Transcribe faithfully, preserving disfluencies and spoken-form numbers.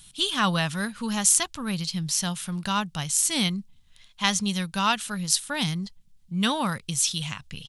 He, however, who has separated himself from God by sin, has neither God for his friend, nor is he happy.